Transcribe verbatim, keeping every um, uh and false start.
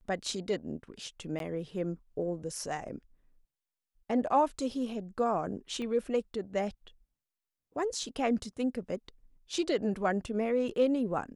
but she didn't wish to marry him all the same. And after he had gone, she reflected that, once she came to think of it, she didn't want to marry anyone.